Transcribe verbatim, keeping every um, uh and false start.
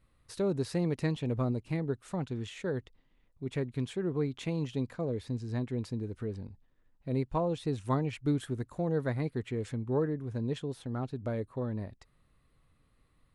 bestowed the same attention upon the cambric front of his shirt, which had considerably changed in color since his entrance into the prison, and he polished his varnished boots with a corner of a handkerchief embroidered with initials surmounted by a coronet.